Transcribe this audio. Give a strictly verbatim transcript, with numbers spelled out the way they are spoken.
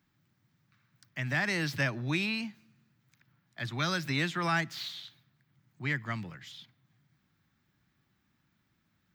And that is that we, as well as the Israelites, we are grumblers.